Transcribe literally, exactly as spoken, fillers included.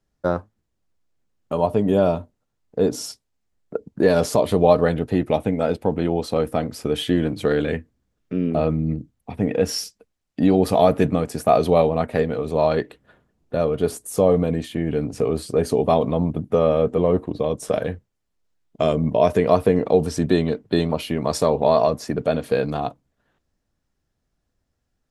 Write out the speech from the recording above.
Yeah. Um, I think yeah, it's yeah, such a wide range of people. I think that is probably also thanks to the students, really. Mm. Um, I think it's you also I did notice that as well when I came. It was like there were just so many students. It was they sort of outnumbered the the locals, I'd say. Um, but I think I think obviously being it being my student myself, I, I'd see the benefit in that.